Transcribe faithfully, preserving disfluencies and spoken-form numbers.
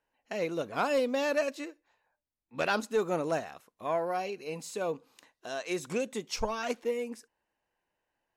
Hey, look, I ain't mad at you, but I'm still going to laugh. All right. And so uh, it's good to try things.